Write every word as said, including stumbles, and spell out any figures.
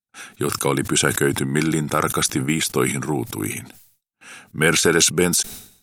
jotka oli pysäköity millin tarkasti viistoihin ruutuihin. Mercedes-Benz